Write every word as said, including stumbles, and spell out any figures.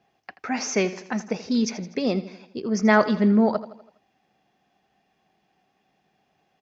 Oppressive as the heat had been, it was now even more